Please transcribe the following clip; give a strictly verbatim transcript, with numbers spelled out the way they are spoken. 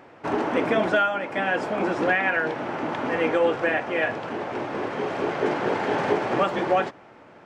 He comes out and he kind of swings his lantern, and then he goes back in. Must be watching.